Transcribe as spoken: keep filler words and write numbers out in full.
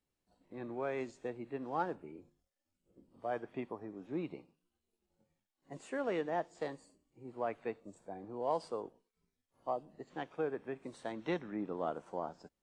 in ways that he didn't want to be by the people he was reading. And surely in that sense, he's like Wittgenstein, who also, well, it's not clear that Wittgenstein did read a lot of philosophy.